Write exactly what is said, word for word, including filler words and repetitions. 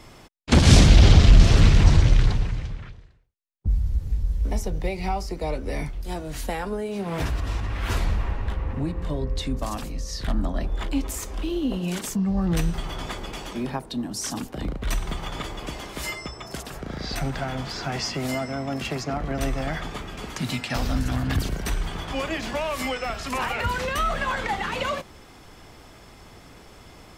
That's a big house you got up there. You have a family, or...? We pulled two bodies from the lake. It's me. It's Norman. You have to know something. Sometimes I see Mother when she's not really there. Did you kill them, Norman? What is wrong with us, Mother? I don't know, Norman! I don't...